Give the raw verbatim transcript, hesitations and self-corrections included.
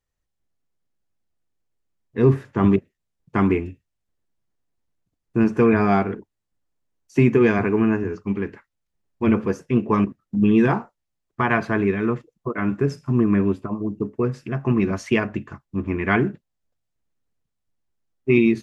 Uf, también, también. Entonces te voy a dar, sí, te voy a dar recomendaciones completas. Bueno, pues en cuanto a comida, para salir a los restaurantes, a mí me gusta mucho pues la comida asiática en general. Sí,